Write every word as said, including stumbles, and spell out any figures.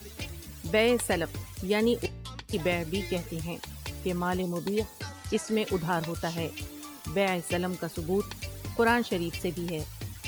बै self यानी की बै भी कहते हैं कि माल मुबीह इसमें उधार होता है। बै सलम का सबूत कुरान शरीफ से भी है।